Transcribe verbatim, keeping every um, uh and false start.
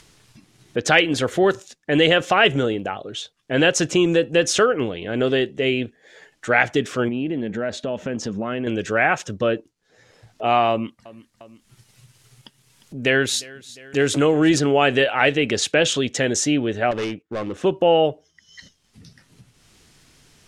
The Titans are fourth, and they have five million dollars. And that's a team that that certainly, I know that they drafted for need and addressed offensive line in the draft, but um, um, um, there's, there's there's no reason why that I think, especially Tennessee with how they run the football,